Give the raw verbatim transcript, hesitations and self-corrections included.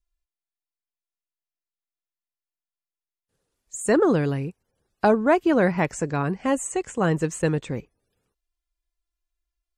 Similarly, a regular hexagon has six lines of symmetry.